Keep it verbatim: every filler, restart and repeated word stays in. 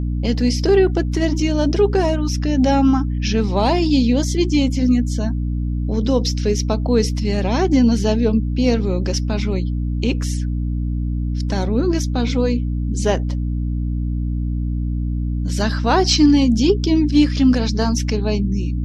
Эту историю подтвердила другая русская дама, живая ее свидетельница. Удобства и спокойствия ради назовем первую госпожой X, вторую госпожой Z. Захваченные диким вихрем гражданской войны,